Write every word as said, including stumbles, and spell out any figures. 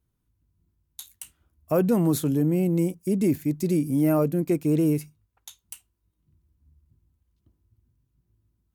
ọdún mùsùlùmí ní ìdí-l-fitri ìyẹn ọdún kékeré.